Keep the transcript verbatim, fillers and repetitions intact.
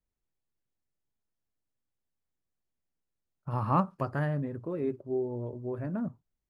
हाँ हाँ, पता है मेरे को। एक वो वो है ना,